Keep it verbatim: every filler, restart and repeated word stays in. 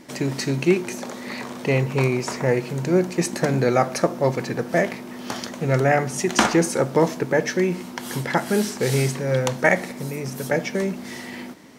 to two gigs. Then here's how you can do it. Just turn the laptop over to the back, and the lamp sits just above the battery compartment. So here's the back and here's the battery.